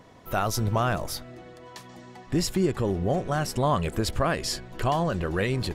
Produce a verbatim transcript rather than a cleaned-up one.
thousand miles. This vehicle won't last long at this price. Call and arrange a